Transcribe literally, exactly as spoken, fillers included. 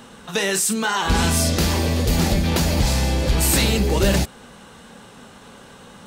vez más, sin poder